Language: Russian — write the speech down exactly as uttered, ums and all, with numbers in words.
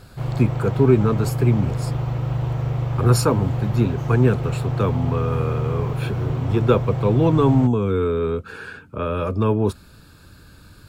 ты, к которой надо стремиться. А на самом-то деле понятно, что там э, еда по талонам, э, одного